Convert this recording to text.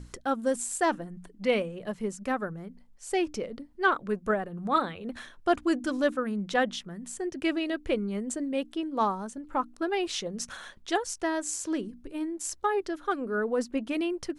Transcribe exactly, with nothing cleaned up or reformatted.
of the seventh day of his government, sated not with bread and wine, but with delivering judgments and giving opinions and making laws and proclamations, just as sleep, in spite of hunger, was beginning to